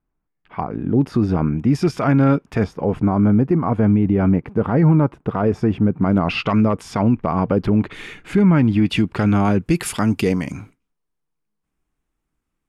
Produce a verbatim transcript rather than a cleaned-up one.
Hallo zusammen, dies ist eine Testaufnahme mit dem Avermedia Mic dreihundertdreißig mit meiner Standard-Soundbearbeitung für meinen YouTube-Kanal Big Frank Gaming.